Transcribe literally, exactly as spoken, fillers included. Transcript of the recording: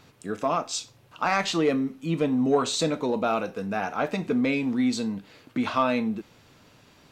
Your thoughts? I actually am even more cynical about it than that. I think the main reason behind